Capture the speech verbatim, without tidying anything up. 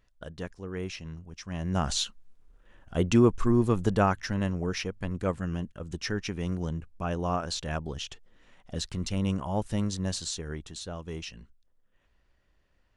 a declaration which ran thus: I do approve of the doctrine and worship and government of the Church of England by law established, as containing all things necessary to salvation.